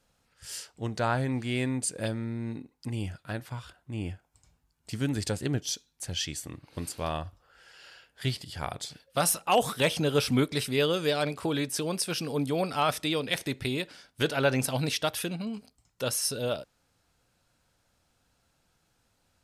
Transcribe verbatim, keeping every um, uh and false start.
Und dahingehend, ähm, nee, einfach, nee. Die würden sich das Image zerschießen. Und zwar richtig hart. Was auch rechnerisch möglich wäre, wäre eine Koalition zwischen Union, AfD und F D P. Wird allerdings auch nicht stattfinden. Das äh,